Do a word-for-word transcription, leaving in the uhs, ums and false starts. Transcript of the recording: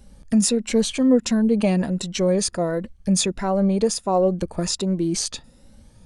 And Sir Tristram returned again unto Joyous Gard, and Sir Palomides followed the questing beast.